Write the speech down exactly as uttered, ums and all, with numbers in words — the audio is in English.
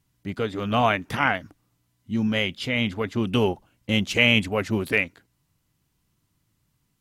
Because you know in time, you may change what you do and change what you think.